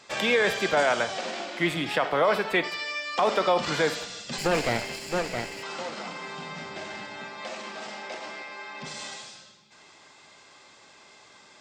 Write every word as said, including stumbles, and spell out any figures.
kiiresti peale. Küsi Chaparrosetsit autokauplusest. Volga, Volga.